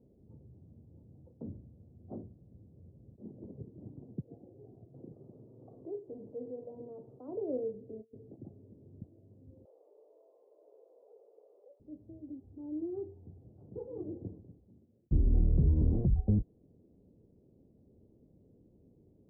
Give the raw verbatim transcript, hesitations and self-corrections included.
This is bigger than I thought it would be. This is the tunnel.